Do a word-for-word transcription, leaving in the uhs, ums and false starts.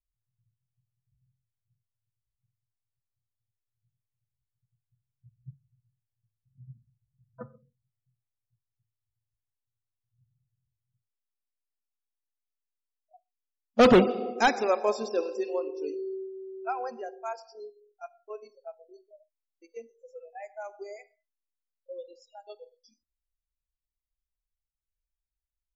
Okay. Acts of Apostles seventeen, one to three. Now when they had passed through Amphipolis and Apollonia, they came to Thessalonica, where there was a synagogue of the Jews.